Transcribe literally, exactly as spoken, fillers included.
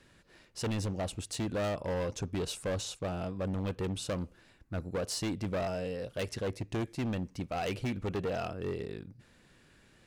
Sådan en som Rasmus Tiller og Tobias Foss var, var nogle af dem, som man kunne godt se, de var øh, rigtig, rigtig dygtige, men de var ikke helt på det der... Øh,